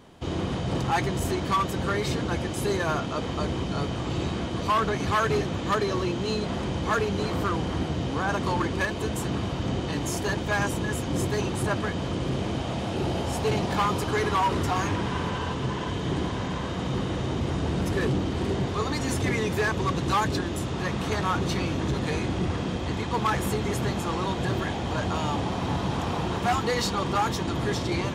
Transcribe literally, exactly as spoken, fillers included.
I can see consecration. I can see a, a, a, a hearty, hearty, heartily need, hearty need for radical repentance and, and steadfastness and staying separate, staying consecrated all the time. That's good. Well, let me just give you an example of the doctrines that cannot change, okay? And people might see these things a little different, but um, the foundational doctrines of Christianity